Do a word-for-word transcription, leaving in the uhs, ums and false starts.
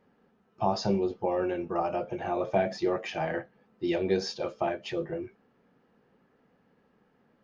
Pawson was born and brought up in Halifax, Yorkshire, the youngest of five children.